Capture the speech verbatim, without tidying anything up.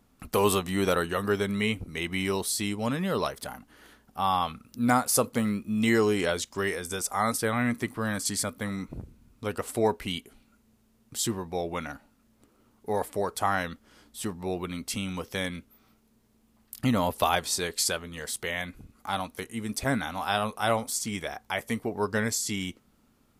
those of you that are younger than me, maybe you'll see one in your lifetime. Um, not something nearly as great as this. Honestly, I don't even think we're going to see something like a four-peat Super Bowl winner or a four-time Super Bowl winning team within, you know, a five, six, seven year span. I don't think even ten. I don't. I don't. I don't see that. I think what we're going to see